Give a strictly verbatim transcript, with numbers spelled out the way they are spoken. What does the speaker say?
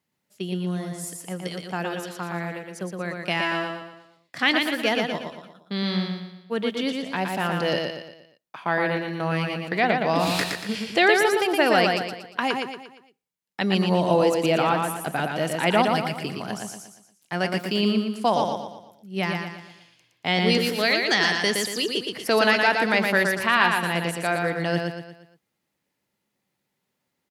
seamless. I thought it was hard. It was a workout. Kind of forgettable. Mm. What did you think? I found it hard and annoying and forgettable. There were some things I liked. I, I mean, we'll always be at odds about this. I don't like a themeless. I like a theme full. Yeah. And we've learned that this week. So when I got through my first pass and I discovered no